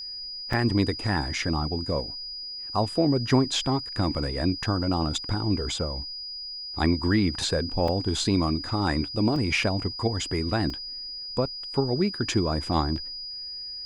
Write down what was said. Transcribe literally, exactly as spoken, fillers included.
Hand me the cash and I will go. I'll form a joint stock company and turn an honest pound or so." "I'm grieved," said Paul, "to seem unkind. The money shall of course be lent, but for a week or two I find